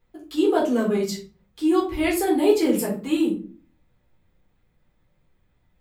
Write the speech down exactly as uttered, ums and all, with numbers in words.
की मतलब अछि? की ओ फेरसँ नहि चलि सकतीह?